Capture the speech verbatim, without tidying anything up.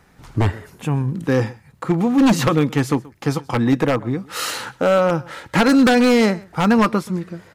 네, 좀 네. 그 부분이 저는 계속 계속 걸리더라고요. 어, 다른 당의 반응 어떻습니까?